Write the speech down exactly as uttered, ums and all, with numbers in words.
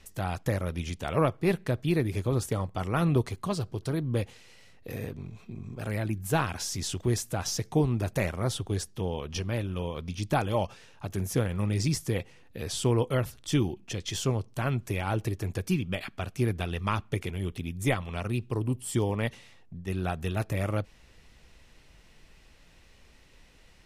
questa terra digitale. Allora, per capire di che cosa stiamo parlando, che cosa potrebbe eh, realizzarsi su questa seconda terra, su questo gemello digitale, oh, attenzione, non esiste eh, solo Earth due, cioè ci sono tanti altri tentativi, beh, a partire dalle mappe che noi utilizziamo, una riproduzione della, della Terra.